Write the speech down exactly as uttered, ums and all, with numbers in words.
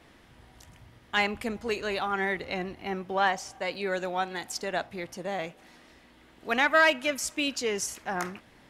I am completely honored and, and blessed that you are the one that stood up here today. Whenever I give speeches, um,